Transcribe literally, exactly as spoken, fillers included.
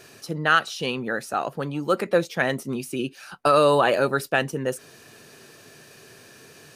to not shame yourself. When you look at those trends and you see, oh, I overspent in this